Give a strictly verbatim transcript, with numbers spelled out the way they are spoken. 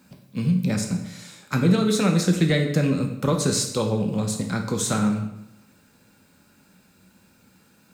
Mhm, jasné. A vedela by sa nám vysvetliť aj ten proces toho vlastne, ako sa